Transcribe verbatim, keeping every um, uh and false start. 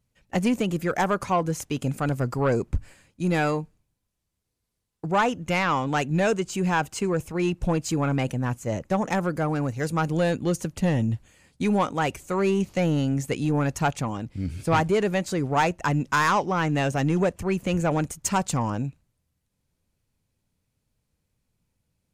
I do think if you're ever called to speak in front of a group, you know, write down, like, know that you have two or three points you want to make, and that's it. Don't ever go in with, here's my li- list of ten. You want like three things that you want to touch on. Mm-hmm. So I did eventually write, I, I outlined those. I knew what three things I wanted to touch on.